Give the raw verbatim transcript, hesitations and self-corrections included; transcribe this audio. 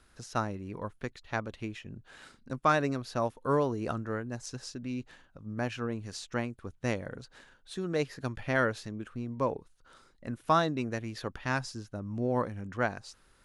society or fixed habitation, and finding himself early under a necessity of measuring his strength with theirs, soon makes a comparison between both, and finding that he surpasses them more in address